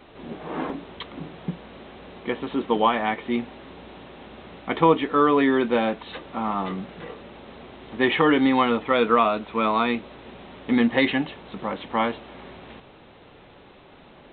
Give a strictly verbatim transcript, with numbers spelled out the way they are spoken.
I guess this is the y-axis. I told you earlier that um, they shorted me one of the threaded rods. Well, I am impatient. Surprise, surprise.